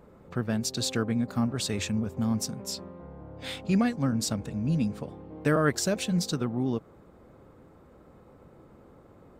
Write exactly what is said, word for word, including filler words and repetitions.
prevents disturbing a conversation with nonsense. He might learn something meaningful. There are exceptions to the rule of